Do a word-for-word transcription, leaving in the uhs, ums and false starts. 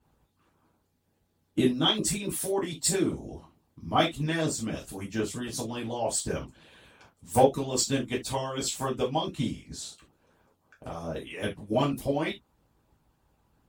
In nineteen forty-two, Mike Nesmith, we just recently lost him, vocalist and guitarist for the Monkees. Uh, at one point,